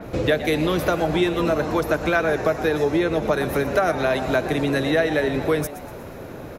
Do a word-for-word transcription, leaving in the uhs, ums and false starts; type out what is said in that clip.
ya que no estamos viendo una respuesta clara de parte del gobierno para enfrentar la, la criminalidad y la delincuencia.